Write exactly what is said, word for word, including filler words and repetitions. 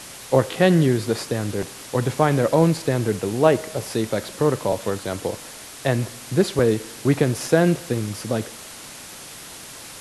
or can use the standard, or define their own standard like a SafeX protocol, for example. And this way, we can send things like